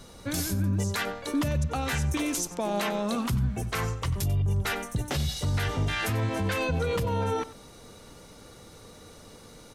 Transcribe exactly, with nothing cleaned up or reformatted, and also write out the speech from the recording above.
Let us be sparks. Everyone.